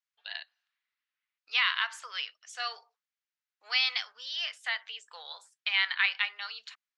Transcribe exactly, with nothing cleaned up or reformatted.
bit. Yeah, absolutely. So when we set these goals, and I, I know you've